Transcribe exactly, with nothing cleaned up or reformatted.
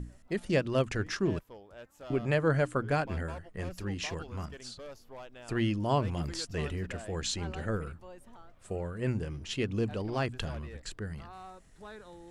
if he had loved her truly, would never have forgotten her in three short months. Three long months they had heretofore seemed to her, for in them she had lived a lifetime of experience.